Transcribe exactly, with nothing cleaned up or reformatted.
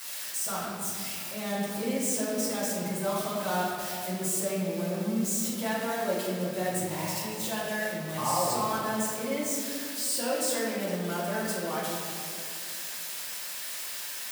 sons. And it is so disgusting because they'll hook up in the same rooms together, like in the beds next to each other, and like oh. saunas. It is so disturbing as a mother to watch